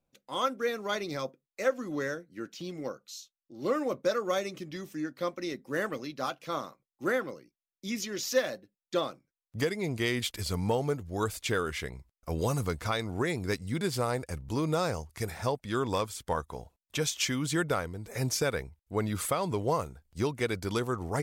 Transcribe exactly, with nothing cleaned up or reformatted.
On-brand writing help everywhere your team works. Learn what better writing can do for your company at Grammarly dot com. Grammarly, easier said, done. Getting engaged is a moment worth cherishing. A one-of-a-kind ring that you design at Blue Nile can help your love sparkle. Just choose your diamond and setting. When you found the one, you'll get it delivered right